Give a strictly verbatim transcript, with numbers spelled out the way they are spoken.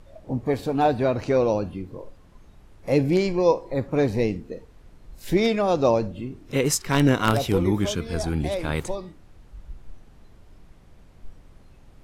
un personaggio archeologico. È vivo e presente. Fino ad oggi. Er ist keine archäologische Persönlichkeit.